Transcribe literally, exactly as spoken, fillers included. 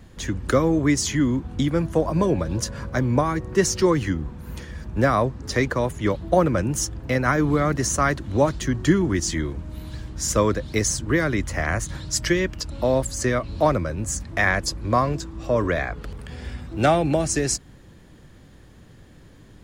To go with you, even for a moment, I might destroy you. Now take off your ornaments, and I will decide what to do with you. So the Israelites stripped off their ornaments at Mount Horeb. Now Moses